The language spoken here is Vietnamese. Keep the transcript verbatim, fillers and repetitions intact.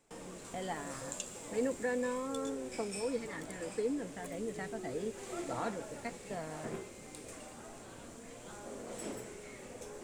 Hay là mấy nút đó nó phân bố như thế nào cho lửa phím, làm sao để người ta có thể gõ được một cách uh,